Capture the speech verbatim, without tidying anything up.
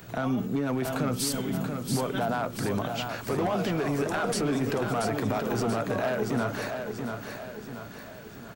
Um, you know, we've kind of, you know, we've kind of worked that out pretty much. But the one thing that he's absolutely dogmatic about is about the, you know,